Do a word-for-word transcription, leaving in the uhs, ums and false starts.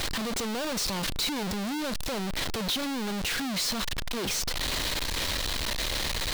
And it's another stuff too, the real thing, the genuine, true, soft paste.